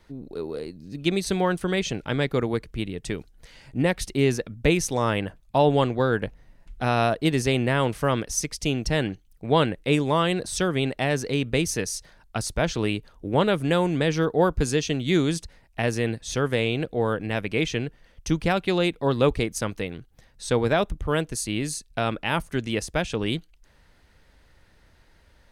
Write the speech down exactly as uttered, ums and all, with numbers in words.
Give me some more information. I might go to Wikipedia too. Next is baseline, all one word. Uh, it is a noun from sixteen ten. One, a line serving as a basis, especially one of known measure or position used, as in surveying or navigation, to calculate or locate something. So without the parentheses um, after the especially,